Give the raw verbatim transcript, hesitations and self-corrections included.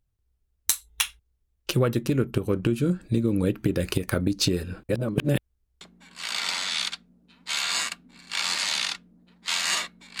Kiwacho kilo toko ducho nigo ng'wech pi dakika abichiel.